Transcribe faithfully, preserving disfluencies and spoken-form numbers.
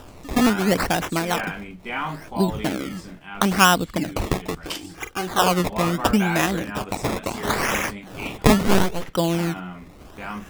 Some of you had trust my life. Yeah, I mean, down quality makes an absolute on how I was going to on how I was going to manage. Right now, the Senate series is using eight hundred. Um, down